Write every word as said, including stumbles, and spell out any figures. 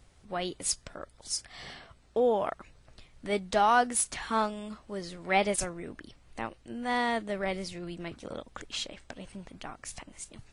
white as pearls. Or, the dog's tongue was red as a ruby. Now, the, the red as ruby might be a little cliche, but I think the dog's tongue is new.